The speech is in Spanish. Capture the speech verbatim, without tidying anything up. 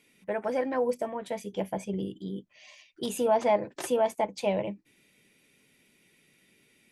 Pero pues él me gusta mucho, así que fácil y, y, y sí va a ser, sí va a estar chévere.